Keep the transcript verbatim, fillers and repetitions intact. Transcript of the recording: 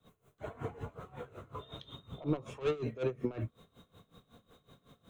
I'm afraid that it might